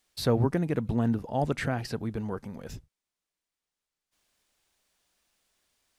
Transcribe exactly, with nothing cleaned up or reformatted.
So we're going to get a blend of all the tracks that we've been working with.